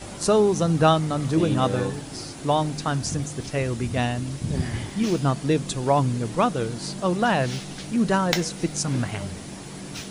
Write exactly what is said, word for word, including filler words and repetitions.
Souls undone, undoing others, long time since the tale began. You would not live to wrong your brothers. Oh lad, you died as fit some man.